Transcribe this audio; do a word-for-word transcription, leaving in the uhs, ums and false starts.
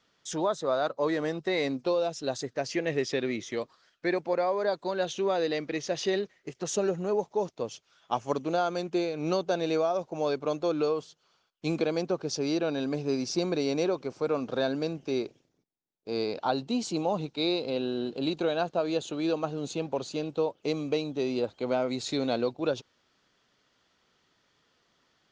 Suba se va a dar obviamente en todas las estaciones de servicio, pero por ahora con la suba de la empresa Shell, estos son los nuevos costos, afortunadamente no tan elevados como de pronto los incrementos que se dieron en el mes de diciembre y enero, que fueron realmente eh, altísimos y que el, el litro de nafta había subido más de un cien por ciento en veinte días, que había sido una locura.